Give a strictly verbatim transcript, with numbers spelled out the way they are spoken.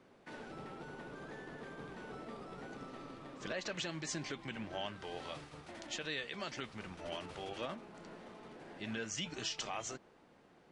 Vielleicht habe ich auch ein bisschen Glück mit dem Hornbohrer. Ich hatte ja immer Glück mit dem Hornbohrer. In der Siegesstraße